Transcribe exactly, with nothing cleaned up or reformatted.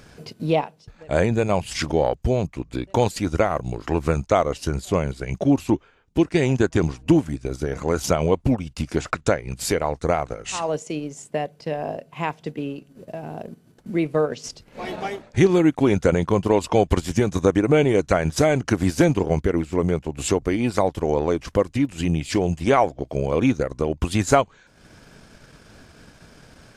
Ainda não se chegou ao ponto de considerarmos levantar as sanções em curso, porque ainda temos dúvidas em relação a políticas que têm de ser alteradas. Hillary Clinton encontrou-se com o presidente da Birmânia, Thein Sein, que, visando romper o isolamento do seu país, alterou a lei dos partidos e iniciou um diálogo com a líder da oposição,